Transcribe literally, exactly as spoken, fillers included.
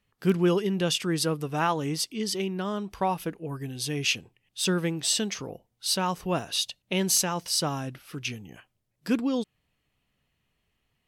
Goodwill Industries of the Valleys is a nonprofit organization serving Central, Southwest, and Southside Virginia. Goodwill